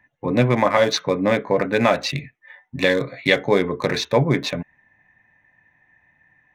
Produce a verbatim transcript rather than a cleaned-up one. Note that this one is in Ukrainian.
Вони вимагають складної координації, для якої використовуються